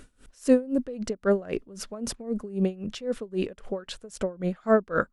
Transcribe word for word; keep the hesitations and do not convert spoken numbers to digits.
Soon the Big Dipper light was once more gleaming cheerfully athwart the stormy harbor.